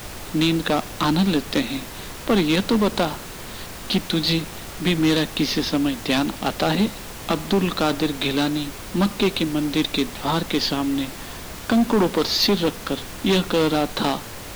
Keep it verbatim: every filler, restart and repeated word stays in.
नींद का आनंद लेते हैं। पर यह तो बता कि तुझे भी मेरा किसी समय ध्यान आता है? अब्दुल कादिर गिलानी मक्के के मंदिर के द्वार के सामने कंकड़ों पर सिर रखकर यह कह रहा था